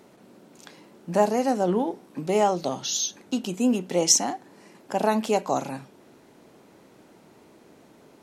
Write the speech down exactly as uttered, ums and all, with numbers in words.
Darrere de l'u ve el dos, i qui tingui pressa, que arranqui a córrer.